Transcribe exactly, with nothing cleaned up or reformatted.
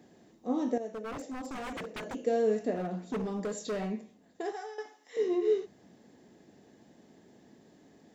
Oh, the, the very small small one, the petite girl with the humongous strength.